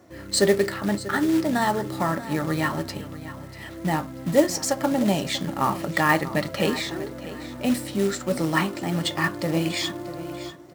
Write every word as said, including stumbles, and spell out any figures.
so they become an undeniable part of your reality. Now, this is a combination of a guided meditation infused with light language activation.